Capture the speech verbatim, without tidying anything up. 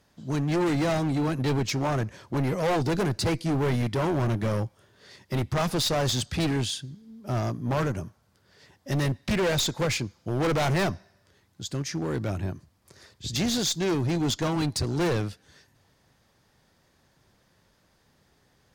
When you were young, you went and did what you wanted. When you're old, they're going to take you where you don't want to go. And he prophesies Peter's uh, martyrdom. And then Peter asks the question, well, what about him? He goes, don't you worry about him. Jesus knew he was going to live